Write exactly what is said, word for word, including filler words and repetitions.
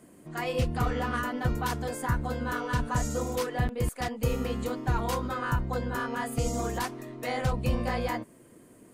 Kay ikaw lang ang nagpatol sa kon mga kadungulan, biskan di medyo taho mga kon mga sinulat, pero gingayat